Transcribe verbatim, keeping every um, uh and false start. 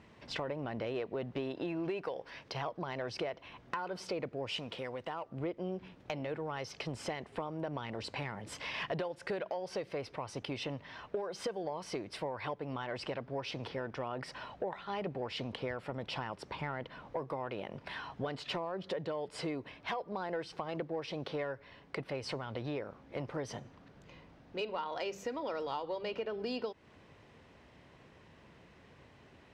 Starting Monday, it would be illegal to help minors get out-of-state abortion care without written and notarized consent from the minor's parents. Adults could also face prosecution or civil lawsuits for helping minors get abortion care drugs or hide abortion care from a child's parent or guardian. Once charged, adults who help minors find abortion care could face around a year in prison. Meanwhile, a similar law will make it illegal